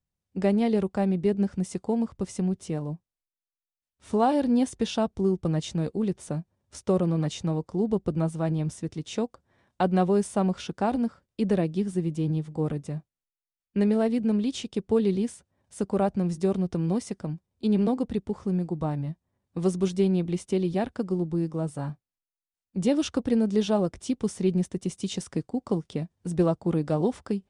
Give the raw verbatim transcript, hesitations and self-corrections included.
Гоняли руками бедных насекомых по всему телу. Флаер не спеша плыл по ночной улице в сторону ночного клуба под названием «Светлячок», одного из самых шикарных и дорогих заведений в городе. На миловидном личике Поли Лис с аккуратным вздернутым носиком и немного припухлыми губами. В возбуждении блестели ярко-голубые глаза. Девушка принадлежала к типу среднестатистической куколки с белокурой головкой